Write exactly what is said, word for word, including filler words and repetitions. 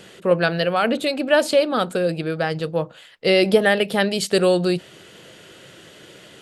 problemleri vardı. Çünkü biraz şey mantığı gibi bence bu. Eee, genelde kendi işleri olduğu